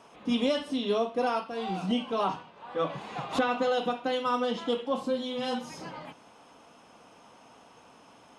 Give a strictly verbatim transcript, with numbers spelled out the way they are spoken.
ty věci, jo, která tady vznikla. Jo. Přátelé, pak tady máme ještě poslední věc.